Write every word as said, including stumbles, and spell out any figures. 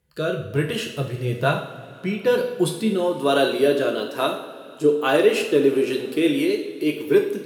कर ब्रिटिश अभिनेता पीटर उस्टिनोव द्वारा लिया जाना था, जो आयरिश टेलीविज़न के लिए एक वृत्त